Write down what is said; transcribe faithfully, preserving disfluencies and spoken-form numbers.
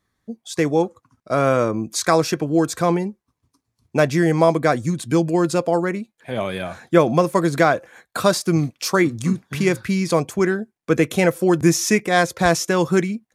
Stay woke. Um, scholarship awards coming. Nigerian Mamba got youths billboards up already. Hell yeah. Yo, motherfuckers got custom trait youth P F Ps on Twitter, but they can't afford this sick ass pastel hoodie.